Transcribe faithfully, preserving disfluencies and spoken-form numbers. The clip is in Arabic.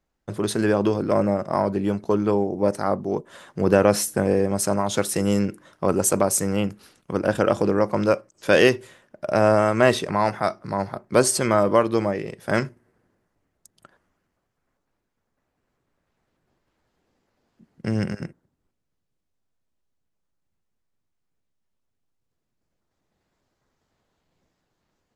الفلوس اللي بياخدوها اللي هو انا اقعد اليوم كله وبتعب ودرست مثلا عشر سنين ولا سبع سنين، وفي الاخر اخد الرقم ده فايه. آه ماشي، معاهم حق معاهم حق، بس ما برضو ما يفهم.